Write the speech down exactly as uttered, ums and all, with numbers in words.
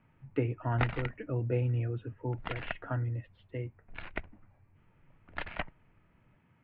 They answered Albania was a full-fledged communist state.